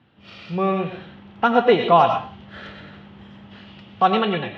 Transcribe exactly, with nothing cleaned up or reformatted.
มึงตั้งสติก่อนตอนนี้มันอยู่ไหน